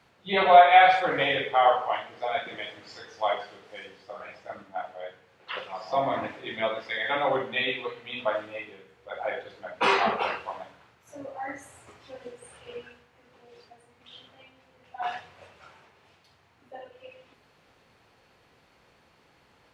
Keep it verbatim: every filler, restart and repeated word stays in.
Yeah, well, I asked for a native PowerPoint because then I can make them six slides to a page, so I send them that way. Uh, someone emailed me saying, I don't know what native, what you mean by native, but I just meant the PowerPoint for me. So ours for this a Google presentation thing, is that, is that okay?